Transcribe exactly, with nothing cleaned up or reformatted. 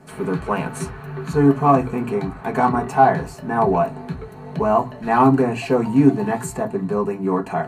for their plants. So you're probably thinking, I got my tires, now what? Well, now I'm going to show you the next step in building your tire.